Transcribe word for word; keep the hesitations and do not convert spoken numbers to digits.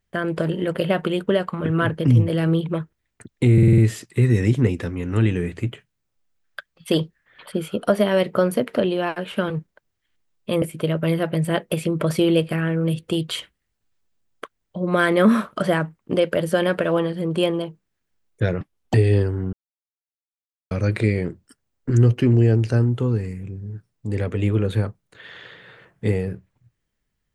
tanto lo que es la película como el marketing de la misma. Es, es de Disney también, ¿no? Lilo y Stitch. Sí, sí, sí. O sea, a ver, concepto live action, en, si te lo pones a pensar, es imposible que hagan un Stitch humano, o sea, de persona, pero bueno, se entiende. Claro. Em, la verdad que no estoy muy al tanto del- de la película, o sea, eh,